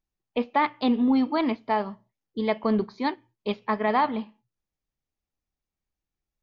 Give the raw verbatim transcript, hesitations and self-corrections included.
Está en muy buen estado y la conducción es agradable.